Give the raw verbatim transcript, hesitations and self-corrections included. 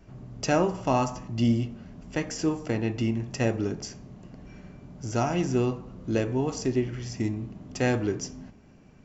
Telfast D Fexofenadine Tablets, Xyzal Levocetirizine Tablets,